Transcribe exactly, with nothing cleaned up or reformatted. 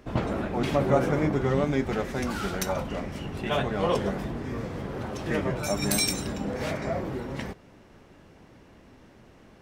Hoy más que has venido, creo que han ido a fem delegata. Sì, va bene.